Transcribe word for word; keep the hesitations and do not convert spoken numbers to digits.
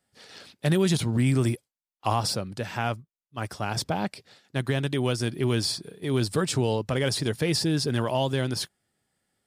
And it was just really awesome to have my class back. Now, granted, it was, it was, it was virtual, but I got to see their faces, and they were all there on the